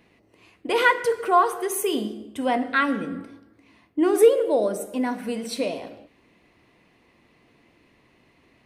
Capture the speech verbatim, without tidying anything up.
They had to cross the sea to an island. Nuzin was in a wheelchair.